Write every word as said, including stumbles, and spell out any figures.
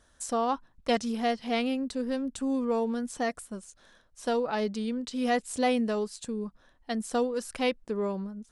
saw that he had hanging to him two Roman sexes, so I deemed he had slain those two, and so escaped the Romans.